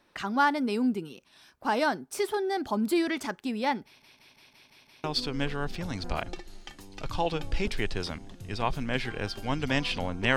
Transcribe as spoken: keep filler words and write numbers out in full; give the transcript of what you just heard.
강화하는 내용 등이 과연 치솟는 범죄율을 잡기 위한 else to measure our feelings by. A call to patriotism is often measured as one-dimensional and narrow.